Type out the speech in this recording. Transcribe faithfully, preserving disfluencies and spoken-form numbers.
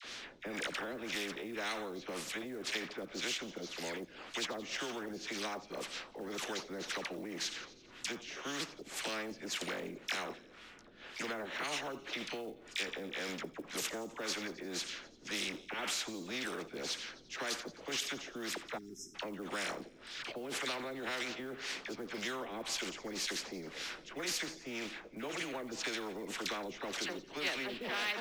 and apparently gave eight hours of videotaped deposition testimony, which I'm sure we're going to see lots of over the course of the next couple of weeks. The truth finds its way out. No matter how hard people, and, and, and the, the former president is the absolute leader of this, tries to push the truth underground. The polling phenomenon you're having here is like the mirror opposite of twenty sixteen. twenty sixteen, nobody wanted to say they were voting for Donald Trump because it was politically